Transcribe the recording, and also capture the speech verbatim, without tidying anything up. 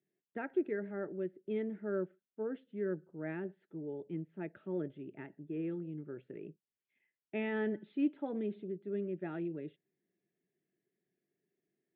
Doctor Gerhardt was in her first year of grad school in psychology at Yale University. And she told me she was doing evaluation